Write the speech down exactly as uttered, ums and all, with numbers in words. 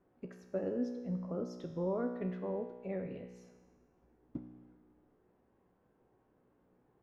exposed and close to borer-controlled areas.